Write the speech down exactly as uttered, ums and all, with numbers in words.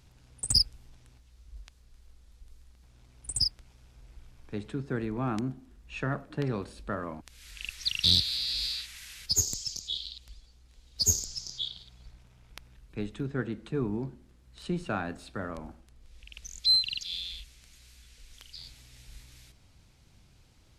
Page two thirty-one, sharp-tailed sparrow. Page two thirty-two, seaside sparrow.